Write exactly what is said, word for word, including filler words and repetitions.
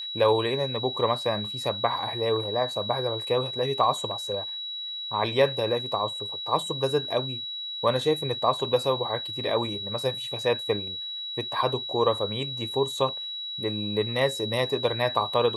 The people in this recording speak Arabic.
لو لقينا ان بكره مثلا في سباح اهلاوي هيلاعب سباح زملكاوي، هتلاقي في تعصب على السباحه. على اليد هيلاقي في تعصب، فالتعصب ده زاد قوي. وانا شايف ان التعصب ده سببه حاجات كتير قوي، ان مثلا في فساد في ال... في اتحاد الكوره، فبيدي فرصه لل... للناس ان هي تقدر ان هي تعترض